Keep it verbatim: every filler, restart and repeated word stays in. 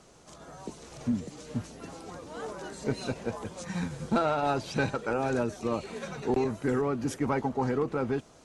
Ah, cheta, olha só. O Perrault disse que vai concorrer outra vez.